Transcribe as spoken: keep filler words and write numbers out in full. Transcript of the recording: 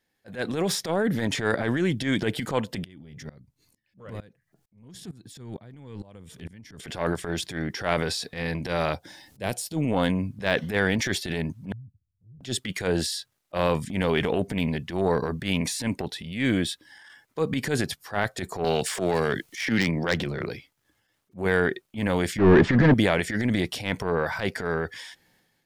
That Little Star Adventure, I really do, like you called it the gateway drug. Right. But most of, so I know a lot of adventure photographers through Travis, and uh, that's the one that they're interested in, not just because of, you know, it opening the door or being simple to use, but because it's practical for shooting regularly. Where, you know, if you're if you're going to be out, if you're going to be a camper or a hiker,